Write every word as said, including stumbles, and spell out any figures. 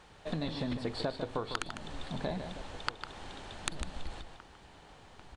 definitions except the first one. Okay?